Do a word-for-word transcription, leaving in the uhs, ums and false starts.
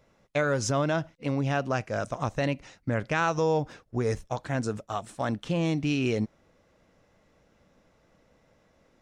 Arizona, and we had like a authentic mercado with all kinds of uh, fun candy and